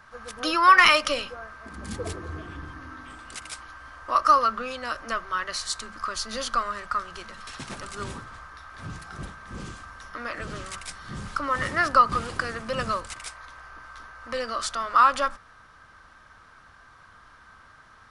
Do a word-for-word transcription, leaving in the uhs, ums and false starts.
Do you want an A K? What color? Green? Uh, never mind, that's a stupid question. Just go ahead and come and get the, the blue one. I'm at the green one. Come on, let's go, cause the Billy Goat. Billy Goat Storm. I'll drop.